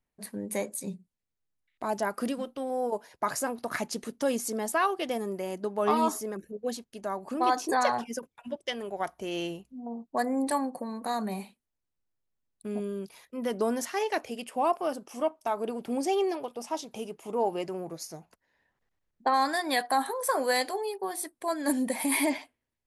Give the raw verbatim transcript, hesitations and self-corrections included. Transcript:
존재지. 맞아. 그리고 또 막상 또 같이 붙어 있으면 싸우게 되는데 너 멀리 아, 있으면 보고 싶기도 하고 그런 게 진짜 맞아. 계속 반복되는 것 같아. 어, 완전 공감해. 어, 음, 근데 너는 사이가 되게 좋아 보여서 부럽다. 그리고 동생 있는 것도 사실 되게 부러워, 외동으로서. 나는 약간 항상 외동이고 싶었는데,